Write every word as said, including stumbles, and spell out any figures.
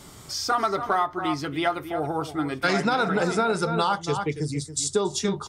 some of the properties of the other four horsemen. That he's not. He's not as obnoxious because you still chew